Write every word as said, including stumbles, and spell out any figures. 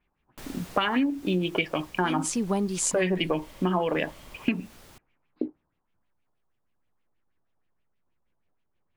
Pan y queso. Ah, no. See Wendy soy ese tipo, más aburrida.